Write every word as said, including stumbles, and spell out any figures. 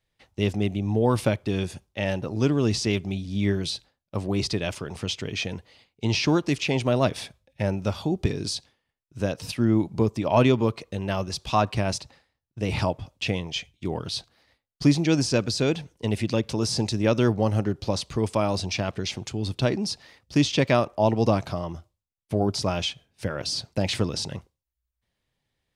They have made me more effective and literally saved me years of wasted effort and frustration. In short, they've changed my life. And the hope is that through both the audiobook and now this podcast, they help change yours. Please enjoy this episode. And if you'd like to listen to the other one hundred plus profiles and chapters from Tools of Titans, please check out audible.com forward slash Ferriss. Thanks for listening.